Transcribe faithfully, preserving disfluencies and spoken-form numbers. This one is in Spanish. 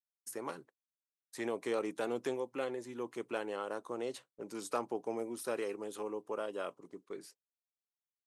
esté mal, sino que ahorita no tengo planes y lo que planeaba era con ella. Entonces tampoco me gustaría irme solo por allá porque pues